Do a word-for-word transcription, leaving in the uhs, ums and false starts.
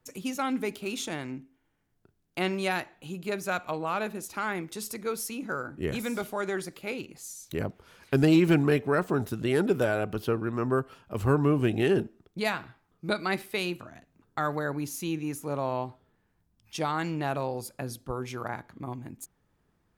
He's on vacation, and yet he gives up a lot of his time just to go see her, yes. even before there's a case. Yep. And they even make reference at the end of that episode, remember, of her moving in. Yeah. But my favorite are where we see these little John Nettles as Bergerac moments.